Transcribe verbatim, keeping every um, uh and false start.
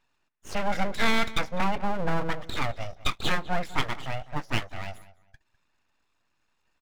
She was interred as Mabel Norman Kelby at Calvary Cemetery, Los Angeles.